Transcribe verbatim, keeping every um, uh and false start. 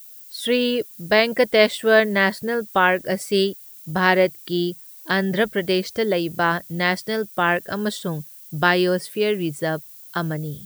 ꯁ꯭ꯔꯤ Venkateswara national park ꯑꯁꯤ ꯚꯥꯔꯠꯀꯤ ꯑꯟꯙ꯭ꯔ ꯄ꯭ꯔꯗꯦꯁꯇ ꯂꯩꯕ ꯅꯦꯁꯅꯦꯜ ꯄꯥꯔꯛ ꯑꯃꯁꯨꯡ ꯕꯥꯏꯑꯣꯁꯐꯤꯌꯔ ꯔꯤꯖꯔꯚ ꯑꯃꯅꯤ꯫